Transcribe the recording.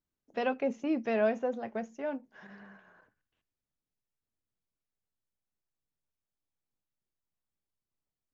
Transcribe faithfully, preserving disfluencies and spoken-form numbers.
Pero que sí, pero esa es la cuestión.